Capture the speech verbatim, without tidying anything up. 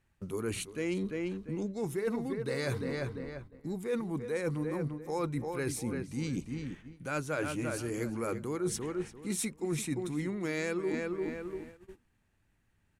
tem no governo moderno. O governo moderno não pode prescindir das agências reguladoras que se constituem um elo